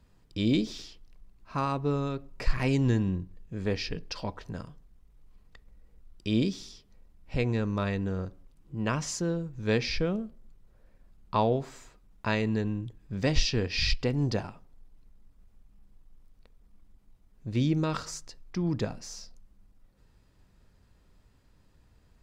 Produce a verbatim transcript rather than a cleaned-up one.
Ich habe keinen Wäschetrockner. Ich hänge meine nasse Wäsche auf einen Wäscheständer. Wie machst du das?